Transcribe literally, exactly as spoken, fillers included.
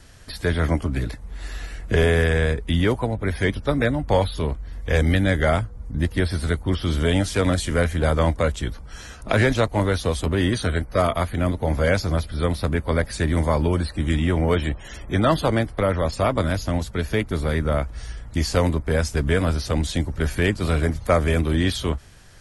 esteja junto dele. É, e eu, como prefeito, também não posso é, me negar de que esses recursos venham se eu não estiver filiado a um partido. A gente já conversou sobre isso, a gente está afinando conversas, nós precisamos saber qual é que seriam valores que viriam hoje, e não somente para Joaçaba, né, são os prefeitos aí da, que são do P S D B, nós somos cinco prefeitos, a gente está vendo isso.